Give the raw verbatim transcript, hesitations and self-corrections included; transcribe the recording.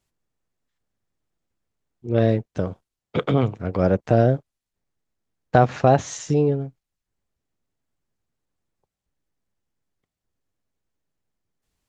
É, então. Agora tá, tá facinho, né?